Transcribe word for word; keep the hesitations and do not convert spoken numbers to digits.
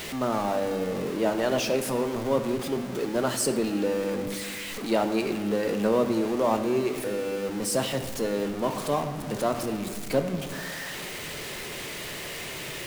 مع يعني انا شايفه ان هو بيطلب ان انا احسب ال يعني اللي هو بيقولوا عليه مساحه المقطع بتاعه الكابل.